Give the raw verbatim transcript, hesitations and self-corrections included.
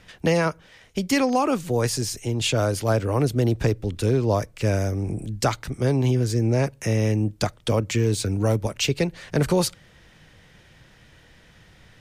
Now, he did a lot of voices in shows later on, as many people do, like um, Duckman, he was in that, and Duck Dodgers and Robot Chicken. And, of course,